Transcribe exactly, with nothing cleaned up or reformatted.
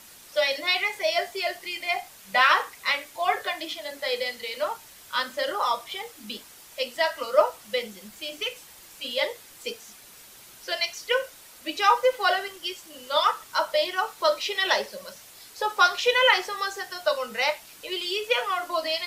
So ಎನ್ಹೈಡ್ರಸ್ A L C L three ಇದೆ, dark and cold condition ಅಂತ ಇದೆ ಅಂದ್ರೆ ಏನು? Answer option B, ಹೆಕ್ಸಾಕ್ಲೋರೋ benzene, C six C L six. So next, which of the following is not a pair of functional isomers? So functional isomers ಅಂತ ತಗೊಂಡ್ರೆ ನೀವು ಇಲ್ಲಿ ಈಸಿಯಾಗಿ ನೋಡ್ಬೋದು ಏನಂತ